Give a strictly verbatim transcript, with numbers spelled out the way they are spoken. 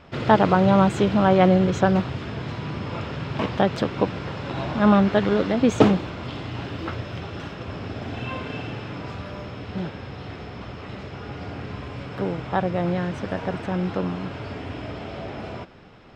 Ntar abangnya masih ngelayanin di sana. Kita cukup mantap dulu dari sini. Tuh harganya sudah tercantum.